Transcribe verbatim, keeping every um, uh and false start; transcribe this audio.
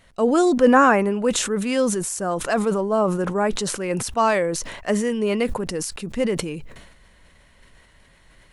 A will benign in which reveals itself ever the love that righteously inspires, as in the iniquitous cupidity.